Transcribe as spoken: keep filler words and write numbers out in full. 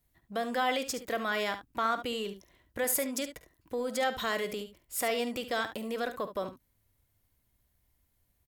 ബംഗാളി ചിത്രമായ പാപിയിൽ പ്രൊസെൻജിത്ത്, പൂജ ഭാരതി, സയന്തിക എന്നിവർക്കൊപ്പം